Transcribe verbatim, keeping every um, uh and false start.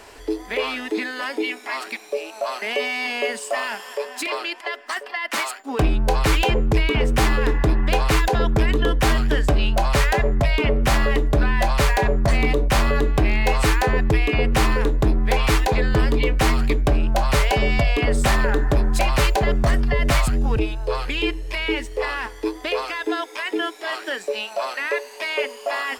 Veio de longe, mas que me testa. Time da costa do escurinho, me testa. Vem com a boca no cantozinho, aperta, vai, aperta, aperta, aperta. Veio de longe, mas que me testa. Time da costa do escurinho, me testa. Vem com a boca no cantozinho, aperta.